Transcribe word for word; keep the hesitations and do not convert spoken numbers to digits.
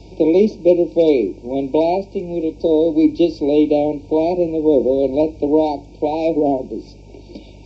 The least bit of faith. When blasting with a toy, we'd just lay down flat in the river and let the rock fly around us.